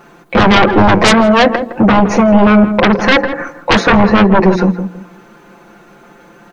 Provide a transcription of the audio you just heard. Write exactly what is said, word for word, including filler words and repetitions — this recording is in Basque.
Edo motaniak deitzen diren hortzak oso gozoak dituzu.